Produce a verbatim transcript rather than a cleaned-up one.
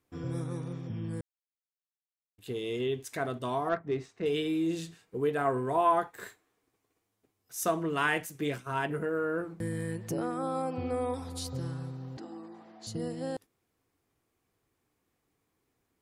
Okay, it's kind of dark, the stage with a rock, some lights behind her.